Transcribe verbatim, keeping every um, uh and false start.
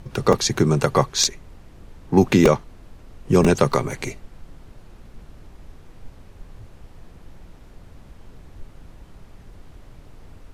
kaksikymmentäkaksi. Lukija Jone Takamäki.